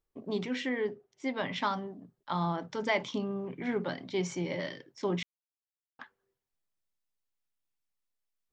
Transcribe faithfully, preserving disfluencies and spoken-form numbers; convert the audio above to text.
你就是基本上呃都在听日本这些作曲。